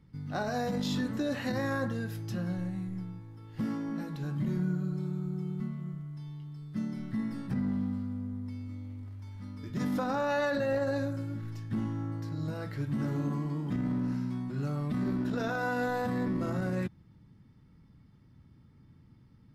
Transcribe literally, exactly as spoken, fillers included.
I shook the hand of time, and I knew that if I lived till I could no longer climb my